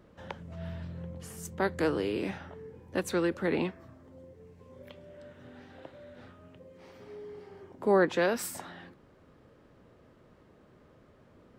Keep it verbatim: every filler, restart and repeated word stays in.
Sparkly. That's really pretty. Gorgeous.